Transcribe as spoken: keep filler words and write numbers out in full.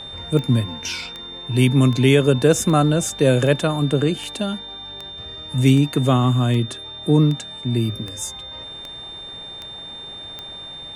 wird Mensch. Leben und Lehre des Mannes, der Retter und Richter, Weg, Wahrheit und Leben ist.